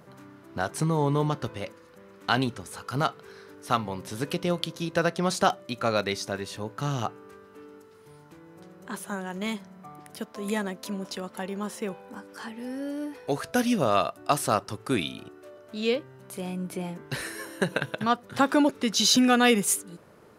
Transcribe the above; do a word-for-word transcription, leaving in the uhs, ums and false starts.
夏のオノマトペ、兄と魚、さんぼん続けてお聞きいただきました。いかがでしたでしょうか。朝がね、ちょっと嫌な気持ちわかりますよ。わかる。お二人は朝得意？いえ、全然全くもって自信がないです。